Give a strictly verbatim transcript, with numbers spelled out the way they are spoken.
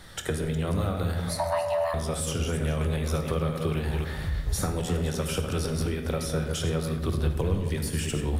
Zawinione, ale zastrzeżenia organizatora, który samodzielnie zawsze prezentuje trasę przejazdu Tour de Pologne, więcej szczegółów.